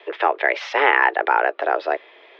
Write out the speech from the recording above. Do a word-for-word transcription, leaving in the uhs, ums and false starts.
felt very sad about it, that I was like,